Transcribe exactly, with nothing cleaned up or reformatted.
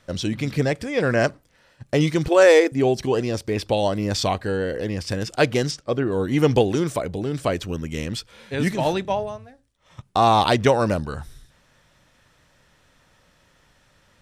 So you can connect to the internet and you can play the old school N E S baseball, N E S soccer, N E S tennis against other, or even balloon fight. Balloon fights win the games. Is you can, volleyball on there? Uh, I don't remember.